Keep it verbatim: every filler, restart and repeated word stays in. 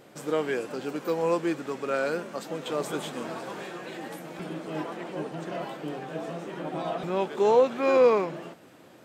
Zdravě, takže by to mohlo být dobré, aspoň částečně. No kódu!